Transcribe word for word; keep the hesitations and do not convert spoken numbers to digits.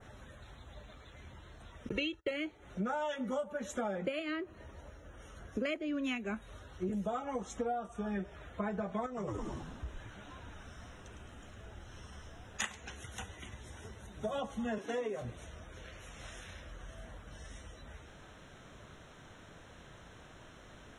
Bitte. Nein, Goppestein. Dejan, gledaj u njega. In Banovstraße, bei der Bahnhof. Daphne, Dejan.